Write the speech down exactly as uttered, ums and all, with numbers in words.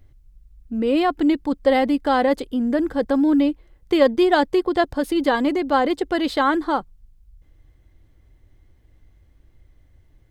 में अपने पुत्तरै दी कारा च इंधन खतम होने ते अद्धी राती कुतै फसी जाने दे बारे च परेशान हा।